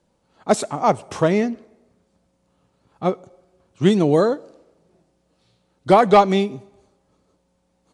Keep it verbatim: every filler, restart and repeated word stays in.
I, I was praying. I was reading the Word. God got me